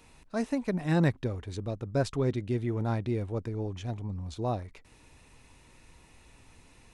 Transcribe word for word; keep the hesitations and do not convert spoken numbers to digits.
I think an anecdote is about the best way to give you an idea of what the old gentleman was like.